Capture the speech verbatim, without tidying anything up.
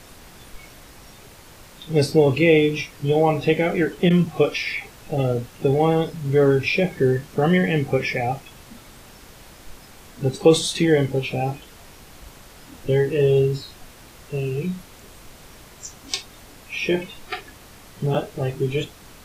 this little gauge, you'll want to take out your input, uh, the one, your shifter from your input shaft that's closest to your input shaft. There is a shift nut like we just